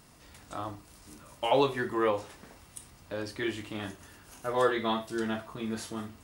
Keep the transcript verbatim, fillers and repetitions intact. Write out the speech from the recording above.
um, all of your grill as good as you can. I've already gone through and I've cleaned this one